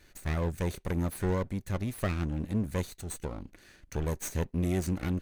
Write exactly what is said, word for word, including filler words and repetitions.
Vuilwegbringer voor bij tarieverhandelen in weg te staan. Toeletzt het nezen aan